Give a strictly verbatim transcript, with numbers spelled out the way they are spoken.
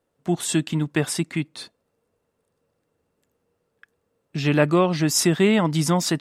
pour ceux qui nous persécutent. J'ai la gorge serrée en disant cette